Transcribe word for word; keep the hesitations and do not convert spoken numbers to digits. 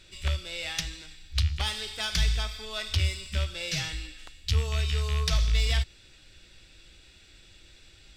To me and man with a microphone into me and show you up me.